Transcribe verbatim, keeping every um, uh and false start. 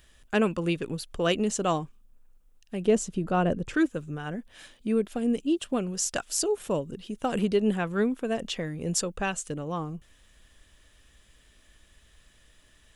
I don't believe it was politeness at all. I guess if you got at the truth of the matter, you would find that each one was stuffed so full that he thought he didn't have room for that cherry, and so passed it along.